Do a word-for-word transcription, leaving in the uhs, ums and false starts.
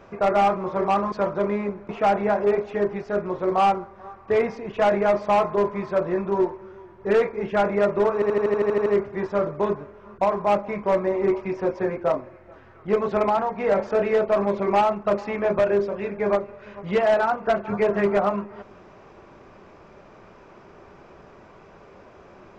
तादाद मुसलमानों सरजमीन इशारिया एक छह फीसद मुसलमान, तेईस इशारिया सात दो फीसद हिंदू, एक इशारिया दो एक फीसद बुद्ध और बाकी कौमें एक फीसद से भी कम। ये मुसलमानों की अक्सरियत और मुसलमान तकसीम बर्रे सगीर के वक्त ये ऐलान कर चुके थे कि हम